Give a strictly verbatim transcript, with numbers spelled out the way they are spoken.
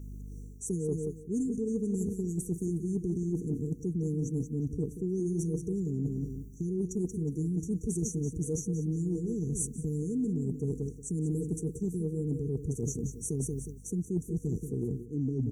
So, we don't believe in that philosophy. We believe in active management when portfolios are down. How do we take a guaranteed position, a position of no loss, buy in the market, so when the markets recover, we're in a better position. So, some food for thought for you.